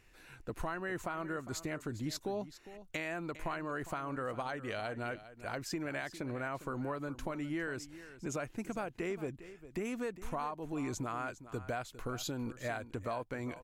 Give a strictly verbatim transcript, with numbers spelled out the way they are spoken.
the primary founder of the Stanford D School and the primary founder of IDEA. And I, I've seen him in action now for more than twenty years. And as I think about David, David probably is not the best person at developing